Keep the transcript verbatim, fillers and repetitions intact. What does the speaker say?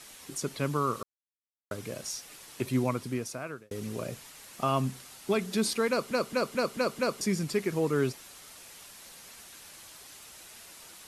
September, or, I guess, if you want it to be a Saturday anyway. Um, like just straight up, nope, nope, nope, nope, nope. Season ticket holders